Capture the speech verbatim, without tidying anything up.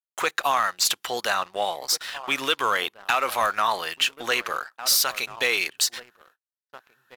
quick arms to pull down walls. We liberate, out of our knowledge, labor, sucking babes.